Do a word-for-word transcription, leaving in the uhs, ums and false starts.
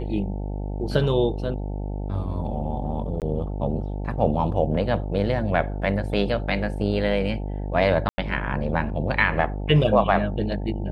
อิงสนุกสนุกอ๋อเออผมถ้าผมมองผมนี่ก็มีเรื่องแบบแฟนตาซีก็แฟนตาซีเลยเนี่ยไว้แบบต้องไปหานี่บ้างผมก็อ่านแบบเป็นแบบพวกแบบ ไหนนะเป็นอาทิตย์